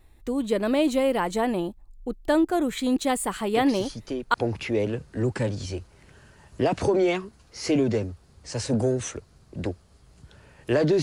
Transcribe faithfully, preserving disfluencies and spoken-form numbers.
तू जनमेजय राजाने उत्तंक ऋषींच्या सहाय्याने ponctuelle localisée. La première, c'est l'œdème, ça se gonfle d'eau. La deuxième